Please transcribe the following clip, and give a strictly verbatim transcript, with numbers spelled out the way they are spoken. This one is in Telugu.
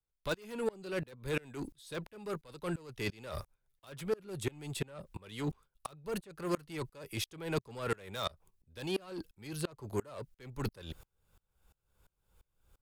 పదిహేను వందల డబ్బై రెండు సెప్టెంబర్ పదకొండవ తేదీన అజ్మేర్లో జన్మించిన మరియు అక్బర్ చక్రవర్తి యొక్క ఇష్టమైన కుమారుడైన దనియాల్ మీర్జాకు కూడా పెంపుడు తల్లి.